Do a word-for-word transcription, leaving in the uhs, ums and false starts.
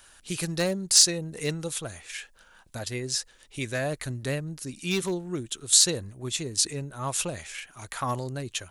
He condemned sin in the flesh. That is, he there condemned the evil root of sin which is in our flesh, our carnal nature.